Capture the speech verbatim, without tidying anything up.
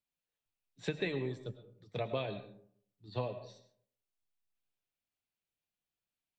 Você tem um Insta do trabalho, dos hobbies?